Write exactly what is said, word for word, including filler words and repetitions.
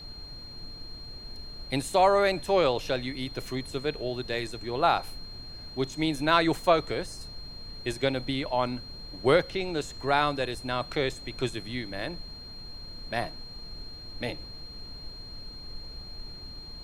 In sorrow and toil shall you eat the fruits of it all the days of your life. Which means now your focus is going to be on working this ground that is now cursed because of you, man. Man. Man.